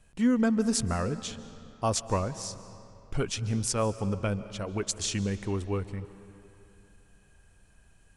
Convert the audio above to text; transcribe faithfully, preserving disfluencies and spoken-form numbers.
"Do you remember this marriage?" asked Bryce, perching himself on the bench at which the shoemaker was working.